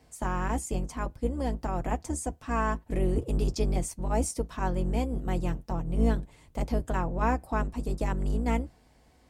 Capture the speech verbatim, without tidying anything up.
ษาเสียงชาวพื้นเมืองต่อรัฐสภาหรือ Indigenous Voice to Parliament มาอย่างต่อเนื่องแต่เธอกล่าวว่าความพยายามนี้นั้น